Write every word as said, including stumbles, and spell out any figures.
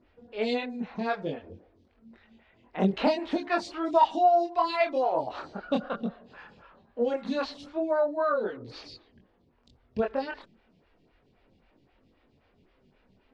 in heaven. And Ken took us through the whole Bible on just four words. But that's